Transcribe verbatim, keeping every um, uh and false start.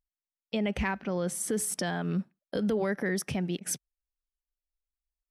in a capitalist system, the workers can be exploited